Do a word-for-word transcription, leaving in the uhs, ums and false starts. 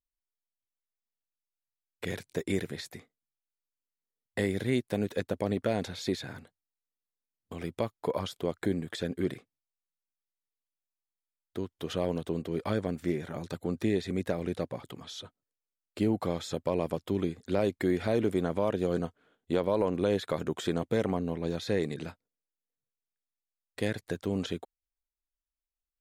Kertte irvisti. Ei riittänyt, että pani päänsä sisään. Oli pakko astua kynnyksen yli. Tuttu sauna tuntui aivan vieraalta, kun tiesi, mitä oli tapahtumassa. Kiukaassa palava tuli läikyi häilyvinä varjoina ja valon leiskahduksina permannolla ja seinillä. Kertte tunsi,